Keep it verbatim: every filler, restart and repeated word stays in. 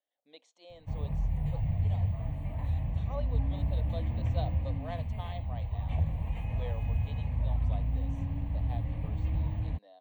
mixed in, so it's, you know, Hollywood really could have fudged this up, but we're at a time right now where we're getting films like this that have diversity in them.